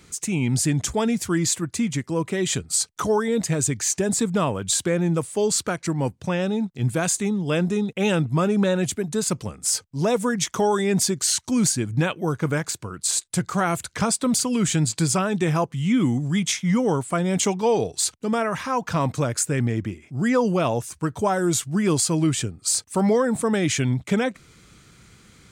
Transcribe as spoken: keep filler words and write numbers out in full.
teams in twenty-three strategic locations. Corient has extensive knowledge spanning the full spectrum of planning, investing, lending, and money management disciplines. Leverage Corient's exclusive network of experts to craft custom solutions designed to help you reach your financial goals, no matter how complex they may be. Real wealth requires real solutions. For more information, connect